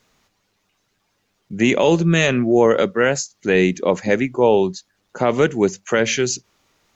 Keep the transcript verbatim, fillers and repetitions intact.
The old man wore a breastplate of heavy gold, covered with precious